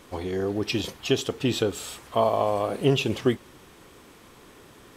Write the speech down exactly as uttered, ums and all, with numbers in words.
here, which is just a piece of uh, inch and three